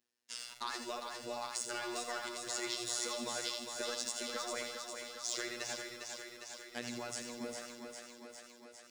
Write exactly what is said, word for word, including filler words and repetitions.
I love our walks and I love our conversations so much that let's just keep going straight into heaven. Anyone, anyone, anyone, anyone.